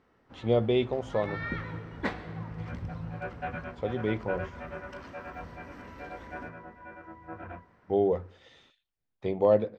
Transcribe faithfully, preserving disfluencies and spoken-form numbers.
Tinha bacon só, né? Só de bacon, acho. Boa. Tem borda...